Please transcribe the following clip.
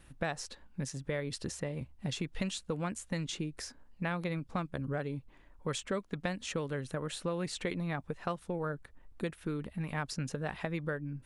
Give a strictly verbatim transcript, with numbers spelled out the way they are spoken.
best, Missus Bear used to say, as she pinched the once thin cheeks, now getting plump and ruddy, or stroked the bent shoulders that were slowly straightening up with healthful work, good food, and the absence of that heavy burden